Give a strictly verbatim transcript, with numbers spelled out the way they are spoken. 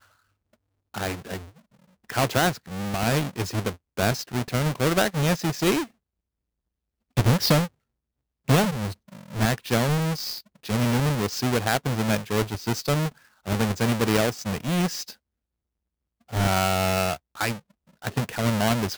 I, I Kyle Trask, my, is he the best returning quarterback in the S E C? I think so. Yeah, Mac Jones, Jamie Newman, we'll see what happens in that Georgia system. I don't think it's anybody else in the East. Uh, I I think Kellen Mond is